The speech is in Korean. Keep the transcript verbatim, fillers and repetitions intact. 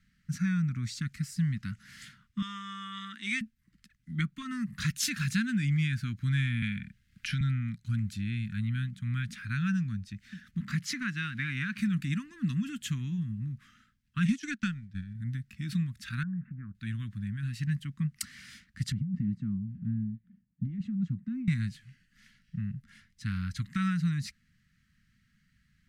사연으로 시작했습니다. 어, 이게 몇 번은 같이 가자는 의미에서 보내주는 건지 아니면 정말 자랑하는 건지. 뭐 같이 가자, 내가 예약해놓을게 이런 거면 너무 좋죠. 뭐 아니 해주겠다는데 근데 계속 막 자랑식의 어떤 이런 걸 보내면 사실은 조금 그쵸 힘들죠. 음, 리액션도 적당히 해야죠. 음, 자 적당한 선을